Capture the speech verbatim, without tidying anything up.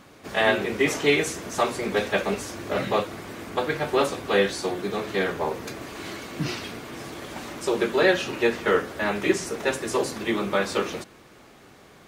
And in this case, something bad happens, uh, but, but we have lots of players, so we don't care about it. So the player should get hurt, and this test is also driven by assertions.